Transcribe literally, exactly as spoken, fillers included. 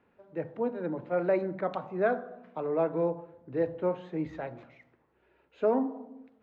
después de demostrar la incapacidad a lo largo de estos seis años. Son